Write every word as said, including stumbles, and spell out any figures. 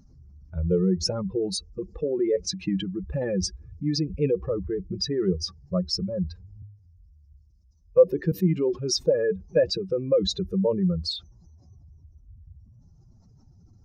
And there are examples of poorly executed repairs using inappropriate materials like cement. But the cathedral has fared better than most of the monuments.